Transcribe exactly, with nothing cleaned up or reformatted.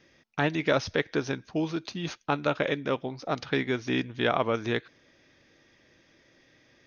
Einige Aspekte sind positiv, andere Änderungsanträge sehen wir aber sehr kritisch.